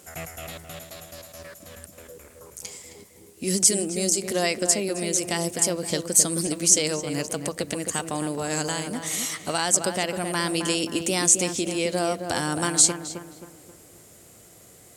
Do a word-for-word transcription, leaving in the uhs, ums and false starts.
यो जुन music रहेको छ यो music आएपछि अब खेलकुद सम्बन्धी विषय हो भनेर त पक्कै पनि थाहा पाउनु भयो होला हैन। अब आजको कार्यक्रममा हामीले इतिहासदेखि लिएर मानसिक